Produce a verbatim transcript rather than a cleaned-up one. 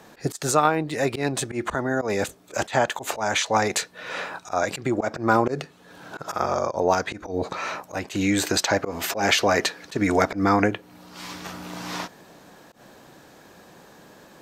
It's designed, again, to be primarily a, a tactical flashlight. Uh, it can be weapon mounted. Uh, a lot of people like to use this type of a flashlight to be weapon mounted.